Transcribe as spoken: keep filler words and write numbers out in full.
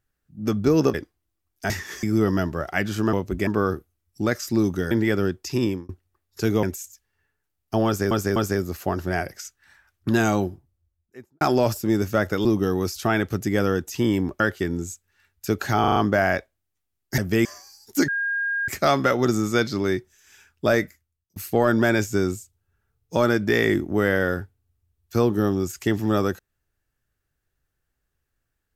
the build of it, I remember. I just remember up again. Remember Lex Luger and together a team to go against. I want to say, I want to say, I want to say, it was the Foreign Fanatics. Now, it's not lost to me the fact that Luger was trying to put together a team, Americans, to combat, to combat what is essentially like foreign menaces on a day where pilgrims came from another country.